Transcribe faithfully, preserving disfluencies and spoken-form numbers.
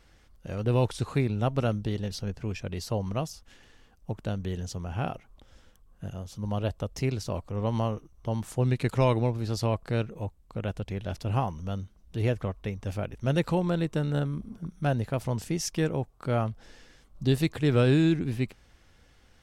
Och det var också skillnad på den bilen som vi provkörde i somras och den bilen som är här. Så de har rättat till saker och de, har, de får mycket klagomål på vissa saker och rättar till efterhand. Men det är helt klart att det inte är färdigt. Men det kom en liten äh, människa från Fisker och äh, du fick kliva ur. Vi fick